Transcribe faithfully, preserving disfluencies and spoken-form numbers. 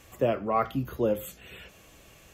that rocky cliff.